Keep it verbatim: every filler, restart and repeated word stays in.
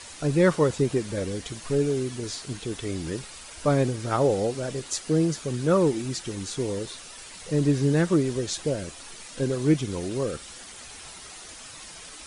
I therefore think it better to prelude this entertainment by an avowal that it springs from no Eastern source, and is in every respect an original work.